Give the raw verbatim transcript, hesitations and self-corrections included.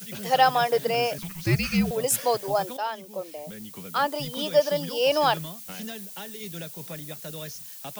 ಈ ತರ ಮಾಡಿದ್ರೆ ಉಳಿಸಬಹುದು ಅಂತ ಅನ್ಕೊಂಡೆ, ಆದ್ರೆ ಈಗ ಅದ್ರಲ್ಲಿ ಏನು ಅರ್ಥ